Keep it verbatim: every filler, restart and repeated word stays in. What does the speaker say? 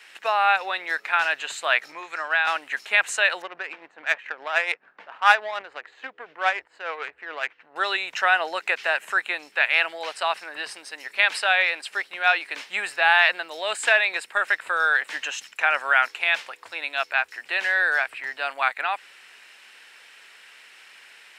spot when you're kind of just like moving around your campsite a little bit. You need some extra light. The high one is like super bright, so if you're like really trying to look at that freaking that animal that's off in the distance in your campsite and it's freaking you out, you can use that. And then the low setting is perfect for if you're just kind of around camp, like cleaning up after dinner or after you're done whacking off.